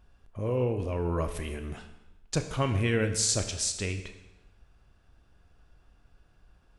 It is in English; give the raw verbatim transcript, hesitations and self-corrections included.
Oh, the ruffian! To come here in such a state!